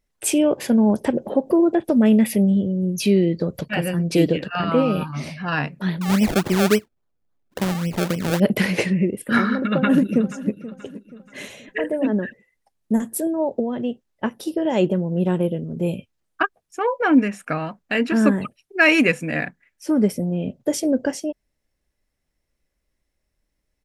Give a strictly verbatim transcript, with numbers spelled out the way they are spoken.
一応、その、多分北欧だとマイナスにじゅうどとかマイナスさんじゅうどにじゅう。とかで、ああ、はい。まあ、マイナスじゅうどかにどでも上がったぐらいですか。あんまり変わらないかもしれないけど。まあ、でも、あの、夏の終わり、秋ぐらいでも見られるので、あ、そうなんですか。え、じゃあそこはい。がいいですね。そうですね。私、昔、